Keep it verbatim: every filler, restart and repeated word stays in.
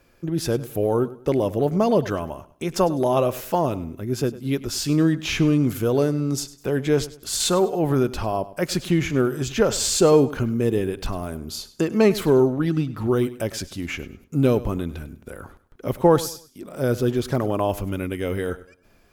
to be said for the level of melodrama. It's a lot of fun. Like I said, you get the scenery-chewing villains. They're just so over the top. Executioner is just so committed at times. It makes for a really great execution. No pun intended there. Of course, as I just kind of went off a minute ago here,